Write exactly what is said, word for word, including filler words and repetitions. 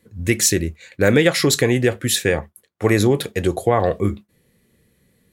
d'exceller. La meilleure chose qu'un leader puisse faire pour les autres est de croire en eux.